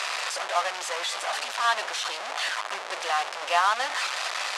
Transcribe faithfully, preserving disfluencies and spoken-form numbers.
und Organisations auf die Fahne geschrieben und begleiten gerne